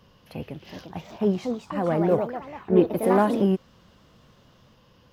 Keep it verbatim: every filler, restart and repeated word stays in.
Taken. I hate how I look. I mean, it's a lot easier.